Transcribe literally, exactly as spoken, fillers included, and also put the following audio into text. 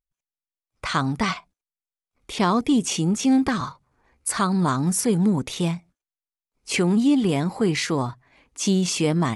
唐代，调地秦京道，苍茫岁暮天。琼衣连会硕，积雪满